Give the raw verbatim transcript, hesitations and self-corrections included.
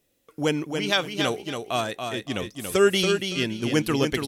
When when we have you know you know uh, uh you know thirty in the Winter Olympics